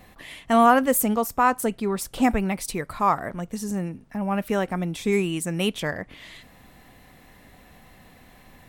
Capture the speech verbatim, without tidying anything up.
And a lot of the single spots, like you were camping next to your car. I'm like, this isn't, I don't want to feel like I'm in trees and nature.